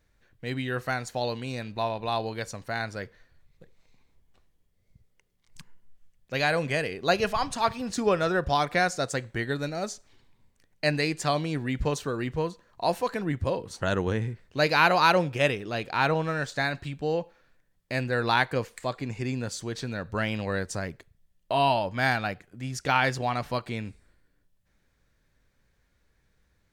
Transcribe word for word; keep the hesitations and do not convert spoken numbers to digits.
Maybe your fans follow me and blah, blah, blah. We'll get some fans. Like, like, like I don't get it. Like, if I'm talking to another podcast that's, like, bigger than us and they tell me repost for a repost, I'll fucking repost. Right away. Like, I don't, I don't get it. Like, I don't understand people and their lack of fucking hitting the switch in their brain where it's like, oh, man, like, these guys want to fucking...